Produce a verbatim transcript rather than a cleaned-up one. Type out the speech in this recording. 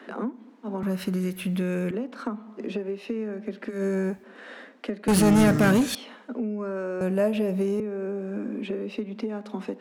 Avant, j'avais fait des études de lettres. J'avais fait quelques, quelques années à Paris, où euh, là, j'avais, euh, j'avais fait du théâtre, en fait.